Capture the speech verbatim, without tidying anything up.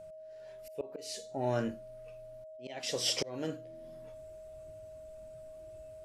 Focus on the actual strumming